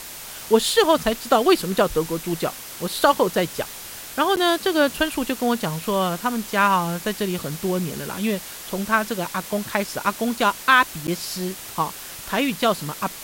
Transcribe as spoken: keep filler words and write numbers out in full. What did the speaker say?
我事后才知道为什么叫德国猪脚，我稍后再讲。然后呢，这个村树就跟我讲说，他们家啊在这里很多年了啦，因为从他这个阿公开始，阿公叫阿别斯，好、哦，台语叫什么阿